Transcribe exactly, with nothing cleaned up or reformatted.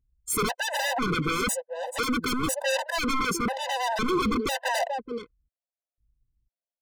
சிறப்பாக